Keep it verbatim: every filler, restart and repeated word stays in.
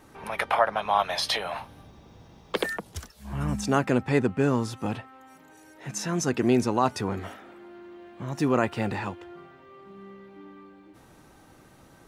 Like a part of my mom is, too. Well, it's not gonna pay the bills, but it sounds like it means a lot to him. I'll do what I can to help.